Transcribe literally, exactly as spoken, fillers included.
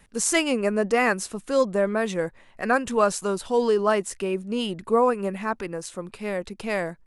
The singing and the dance fulfilled their measure, and unto us those holy lights gave need, growing in happiness from care to care.